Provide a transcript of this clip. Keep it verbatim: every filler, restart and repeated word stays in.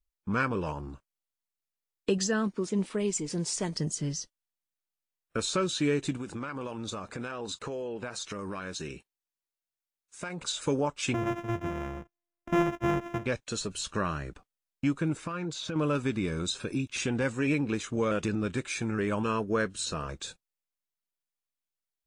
Mamelon. Examples in phrases and sentences. Associated with mamelons are canals called astrorhizai. Thanks for watching. Get to subscribe. You can find similar videos for each and every English word in the dictionary on our website.